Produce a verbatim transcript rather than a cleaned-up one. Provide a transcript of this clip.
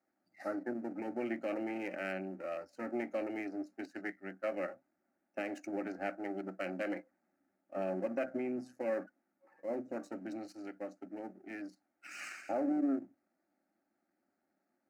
until the global economy and uh, certain economies in specific recover, thanks to what is happening with the pandemic. Uh, what that means for all sorts of businesses across the globe is how will